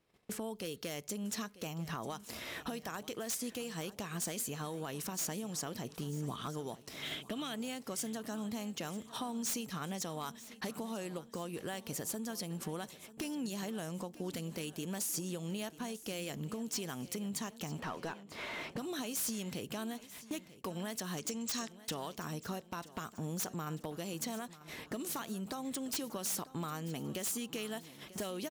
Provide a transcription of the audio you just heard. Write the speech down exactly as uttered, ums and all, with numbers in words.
科技嘅偵測鏡頭啊，去打擊咧司機喺駕駛時候違法使用手提電話嘅。咁啊，呢一個新州交通廳長康斯坦呢就話喺過去六個月呢，其實新州政府呢經已喺兩個固定地點呢試用呢一批嘅人工智能偵測鏡頭噶。咁喺試驗期間呢，一共呢就係偵測咗大概八百五十萬部嘅汽車啦。咁發現當中超過十萬名嘅司機呢，就一